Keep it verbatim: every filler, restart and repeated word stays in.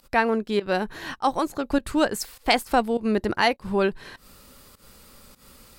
gang und gäbe. Auch unsere Kultur ist fest verwoben mit dem Alkohol.